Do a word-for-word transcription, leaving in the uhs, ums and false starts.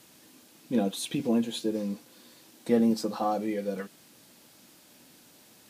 you know, just people interested in getting into the hobby or that are